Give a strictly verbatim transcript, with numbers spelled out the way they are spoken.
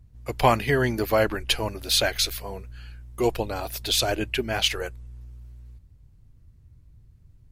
Upon hearing the vibrant tone of the saxophone, Gopalnath decided to master it.